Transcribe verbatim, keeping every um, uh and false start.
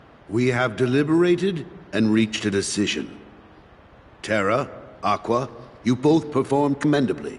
We have deliberated and reached a decision. Terra, Aqua, you both performed commendably.